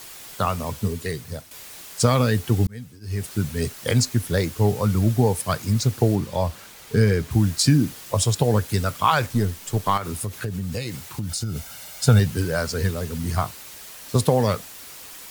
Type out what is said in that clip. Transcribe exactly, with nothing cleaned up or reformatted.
Der er nok noget galt her. Så er der et dokument vedhæftet med danske flag på og logoer fra Interpol og øh, politiet, og så står der Generaldirektoratet for Kriminalpolitiet. Sådan et ved jeg altså heller ikke, om vi har. Så står der